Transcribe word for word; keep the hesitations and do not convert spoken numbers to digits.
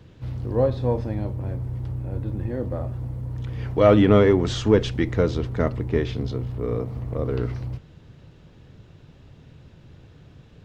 The Royce Hall thing I, I, I didn't hear about. Well, you know, it was switched because of complications of uh, other